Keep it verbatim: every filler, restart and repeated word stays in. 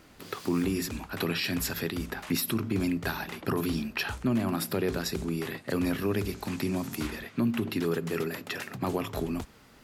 Bullismo, adolescenza ferita, disturbi mentali, provincia. Non è una storia da seguire, è un errore che continuo a vivere. Non tutti dovrebbero leggerlo, ma qualcuno